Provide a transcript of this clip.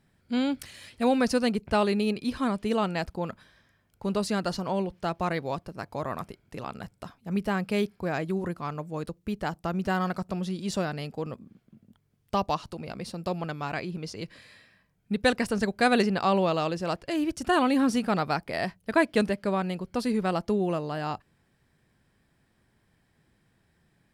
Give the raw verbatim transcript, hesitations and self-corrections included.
Mm. Ja mun mielestä jotenkin tää oli niin ihana tilanne, että kun, kun tosiaan tässä on ollut tää pari vuotta tätä koronatilannetta, ja mitään keikkoja ei juurikaan ole voitu pitää, tai mitään ainakaan tommosia isoja niin kun, tapahtumia, missä on tommonen määrä ihmisiä, niin pelkästään se, kun käveli sinne alueella, oli sellainen, että ei vitsi, täällä on ihan sikana väkeä. Ja kaikki on tiedäkö vaan niin kuin tosi hyvällä tuulella. Ja